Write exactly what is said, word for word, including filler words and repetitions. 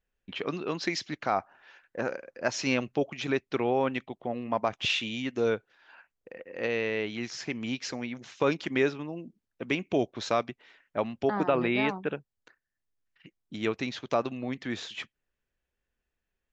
Eu, não- eu não sei explicar. É, é assim, é um pouco de eletrônico com uma batida, é, e eles remixam, e o funk mesmo não, é bem pouco, sabe? É um pouco da Ah, legal. letra, e eu tenho escutado muito isso, tipo,